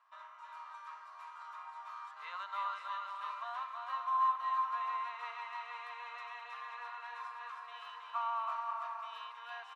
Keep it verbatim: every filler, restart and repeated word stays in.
Illinois into Monday morning rain. Fifteen cars, fifteen less